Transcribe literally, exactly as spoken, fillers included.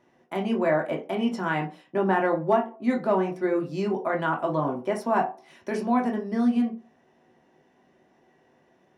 anywhere at any time, no matter what you're going through, you are not alone. Guess what? There's more than a million